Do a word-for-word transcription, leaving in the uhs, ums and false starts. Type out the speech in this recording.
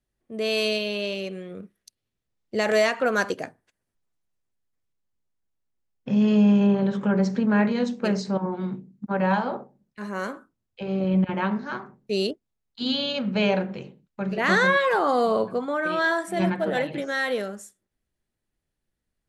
de la rueda cromática? Eh, los colores primarios pues Sí. son morado, Ajá, eh, naranja sí. y verde, porque pues son Claro, ¿cómo no de, vas a de hacer la los colores naturaleza. primarios?